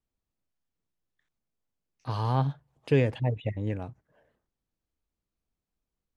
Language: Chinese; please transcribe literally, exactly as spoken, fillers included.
啊，这也太便宜了。